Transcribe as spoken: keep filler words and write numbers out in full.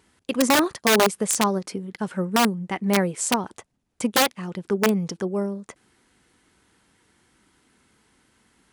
It was not always the solitude of her room that Mary sought, to get out of the wind of the world.